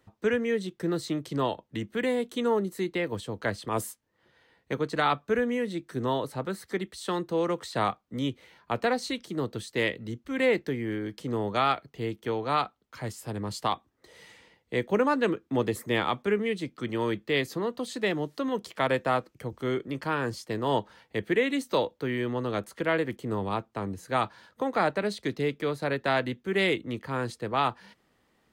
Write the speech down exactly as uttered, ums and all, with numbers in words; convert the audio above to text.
Apple Music の新機能、リプレイ機能についてご紹介します。こちら Apple Music のサブスクリプション登録者に新しい機能としてリプレイという機能が提供が開始されました。これまでもですね、Apple Music においてその年で最も聴かれた曲に関してのプレイリストというものが作られる機能はあったんですが、今回新しく提供されたリプレイに関しては